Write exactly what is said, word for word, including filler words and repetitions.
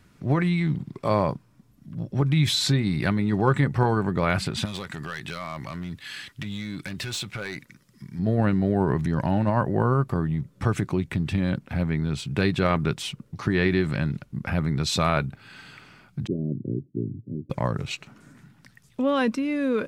what do you uh, what do you see? I mean, you're working at Pearl River Glass. It sounds like a great job. I mean, do you anticipate more and more of your own artwork, or are you perfectly content having this day job that's creative and having the side job as the, as the artist? Well, I do